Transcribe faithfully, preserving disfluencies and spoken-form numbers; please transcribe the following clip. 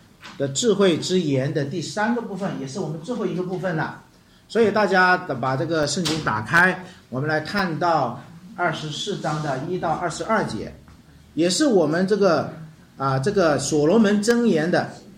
的智慧之言的第三个部分，也是我们最后一个部分了。所以大家把这个圣经打开，我们来看到二十四章的一到二十二节，也是我们这个啊这个所罗门箴言的